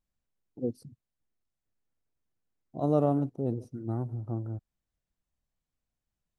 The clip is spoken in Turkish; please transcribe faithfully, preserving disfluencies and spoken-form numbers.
Olsun. Allah rahmet eylesin. Ne yapayım kanka?